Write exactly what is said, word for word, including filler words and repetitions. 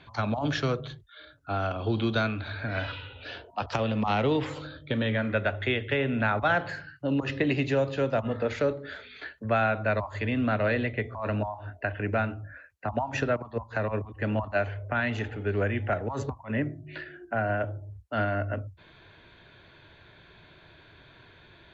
تمام شد. حدوداً به قول معروف که میگن در دقیقه نود مشکل ایجاد شد، اما شد و در آخرین مراحل که کار ما تقریباً تمام شده بود و قرار بود که ما در پنج فوریه پرواز بکنیم.